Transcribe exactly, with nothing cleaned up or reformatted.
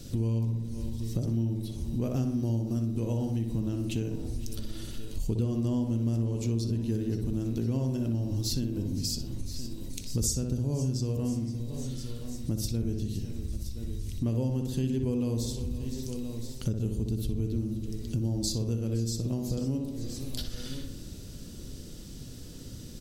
دعا فرمود و اما من دعا می کنم که خدا نام مرا جزء گریه کنندگان امام حسین بنویسه و صده ها هزاران مطلب دیگه. مقامت خیلی بالاست، قدر خودتو بدون. امام صادق علیه السلام فرمود